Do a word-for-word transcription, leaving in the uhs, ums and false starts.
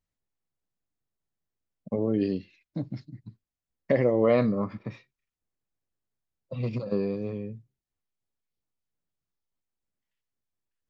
Uy, pero bueno. eh,